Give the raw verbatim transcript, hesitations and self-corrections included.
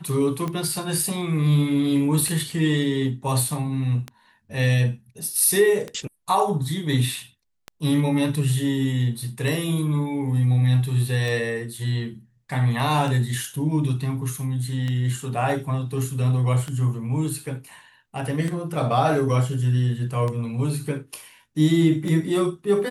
Eu tô pensando assim em músicas que possam é, ser audíveis em momentos de, de treino, em momentos é, de caminhada, de estudo. Eu tenho o costume de estudar e quando eu estou estudando eu gosto de ouvir música. Até mesmo no trabalho eu gosto de estar ouvindo música. E, e, e eu, eu